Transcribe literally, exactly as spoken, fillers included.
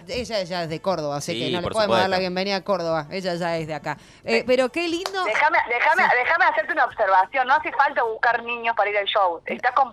Ella ya es de Córdoba, así sí, que no le podemos supuesto. dar la bienvenida a Córdoba. Ella ya es de acá. Eh, pero qué lindo. Déjame, déjame, sí. déjame hacerte una observación. No hace falta buscar niños para ir al show. Está con,